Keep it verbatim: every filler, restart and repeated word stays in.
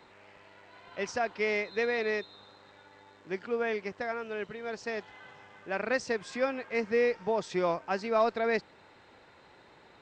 El saque de Bennett del Club El, que está ganando en el primer set. La recepción es de Bossio. Allí va otra vez